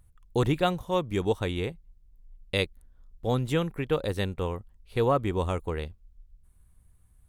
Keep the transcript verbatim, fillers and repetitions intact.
অধিকাংশ ব্যৱসায়ীয়ে এক পঞ্জীয়নকৃত এজেণ্টৰ সেৱা ব্যৱহাৰ কৰে।